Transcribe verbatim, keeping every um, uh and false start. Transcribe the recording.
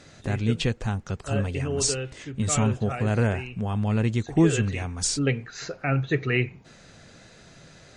yetarlicha tanqid qilmaganmiz. Inson huquqlari muammolariga ko'z yumganmiz.